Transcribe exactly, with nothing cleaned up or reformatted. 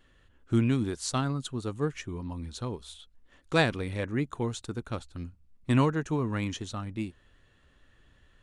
who knew that silence was a virtue among his hosts, gladly had recourse to the custom in order to arrange his idea.